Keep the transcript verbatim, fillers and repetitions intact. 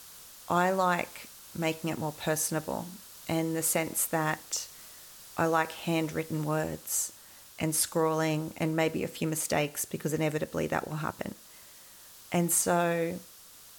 I like making it more personable, in the sense that I like handwritten words and scrawling and maybe a few mistakes, because inevitably that will happen. And so